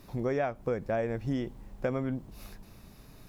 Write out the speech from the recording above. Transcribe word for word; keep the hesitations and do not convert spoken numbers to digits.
ผมก็อยากเปิดใจนะพี่แต่มันเป็น